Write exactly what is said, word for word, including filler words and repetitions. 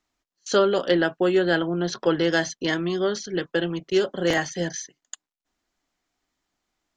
Sólo el apoyo de algunos colegas y amigos le permitió rehacerse.